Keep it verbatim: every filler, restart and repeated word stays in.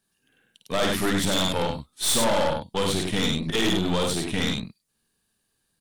Like, for example, Saul was a king, David was a king.